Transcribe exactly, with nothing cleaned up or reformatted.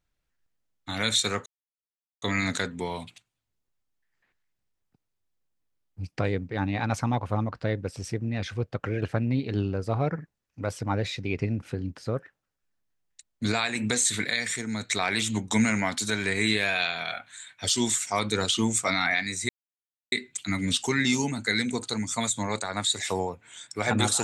على نفس الرقم اللي انا كاتبه اه. طيب يعني انا سامعك وفاهمك، طيب بس سيبني اشوف التقرير الفني اللي ظهر، بس معلش دقيقتين في الانتظار. بالله عليك بس في الاخر ما تطلعليش بالجمله المعتاده اللي هي هشوف حاضر هشوف. انا يعني زهقت، انا مش كل يوم هكلمكم اكتر من خمس مرات على نفس الحوار. الواحد انا بيخسر